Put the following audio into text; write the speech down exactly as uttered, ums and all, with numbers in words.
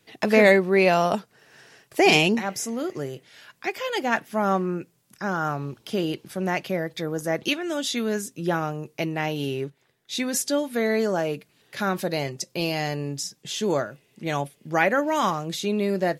a very real thing. Absolutely. I kind of got from um, Kate, from that character, was that even though she was young and naive, she was still very, like, confident and sure. You know, right or wrong, she knew that